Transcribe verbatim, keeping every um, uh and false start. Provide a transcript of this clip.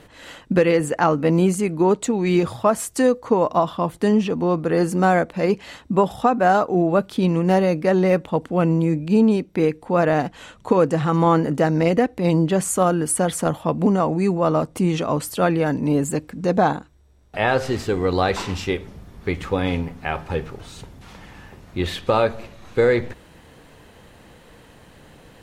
برز البنیزی گوتوی خواست که آخافتن جبو برز مرپی بخوابه و وکی نونر گل پاپوا نیوگینی پیکوره که ده همان دمیده پنجه سال سر سرخوابون وی ولاتیج استرالیا نیزک دبه. Ours is a relationship between our peoples. You spoke very